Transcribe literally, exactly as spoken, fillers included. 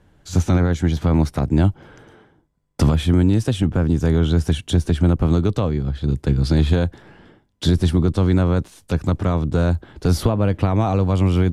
Zastanawialiśmy się z Pawłem ostatnio, to właśnie my nie jesteśmy pewni tego, że jesteś, czy jesteśmy na pewno gotowi właśnie do tego. W sensie, czy jesteśmy gotowi nawet tak naprawdę, to jest słaba reklama, ale uważam, że